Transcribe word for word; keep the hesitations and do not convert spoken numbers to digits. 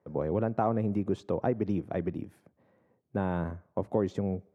Boy, walang tao na hindi gusto. I believe, I believe na of course yung